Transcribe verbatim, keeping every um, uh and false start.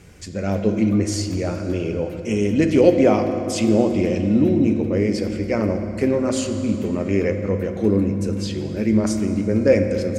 considerato il Messia nero. E l'Etiopia, si noti, è l'unico paese africano che non ha subito una vera e propria colonizzazione, è rimasto indipendente senza